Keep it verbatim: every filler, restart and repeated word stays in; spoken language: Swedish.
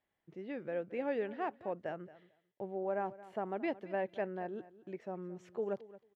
intervjuer. Och det har ju den här podden och vårat samarbete verkligen liksom skolat